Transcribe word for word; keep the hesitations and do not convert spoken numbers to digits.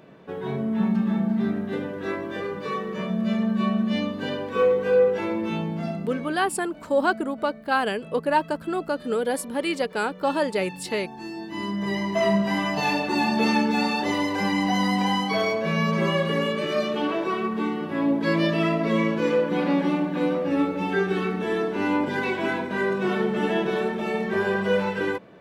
बुलबुला सन खोहक रूपक कारण ओकरा कखनो कखनो रसभरी जकाँ कहल जाइत छैक।